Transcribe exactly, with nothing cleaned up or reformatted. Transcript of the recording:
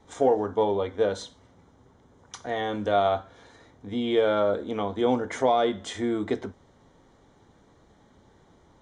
forward bow like this. And uh, the uh, you know the owner tried to get the